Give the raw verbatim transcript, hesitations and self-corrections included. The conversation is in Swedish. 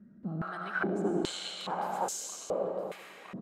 Människor.